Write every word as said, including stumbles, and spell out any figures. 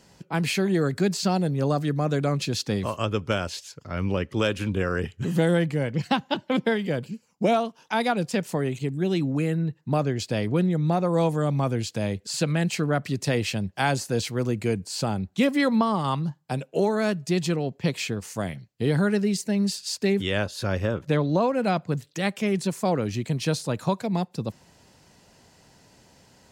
I'm sure you're a good son and you love your mother, don't you, Steve? Uh, the best. I'm like legendary. Very good. Very good. Well, I got a tip for you. You can really win Mother's Day. Win your mother over on Mother's Day. Cement your reputation as this really good son. Give your mom an Aura digital picture frame. Have you heard of these things, Steve? Yes, I have. They're loaded up with decades of photos. You can just like hook them up to the